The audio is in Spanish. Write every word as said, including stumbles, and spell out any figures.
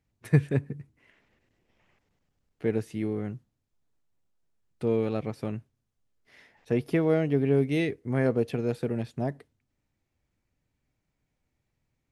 Pero sí, weón, toda la razón. ¿Sabéis qué, weón? Yo creo que me voy a aprovechar de hacer un snack.